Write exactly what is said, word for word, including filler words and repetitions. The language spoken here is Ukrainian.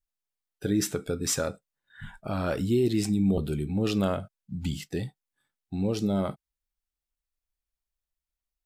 триста п'ятдесят. Є різні модулі. Можна бігти, можна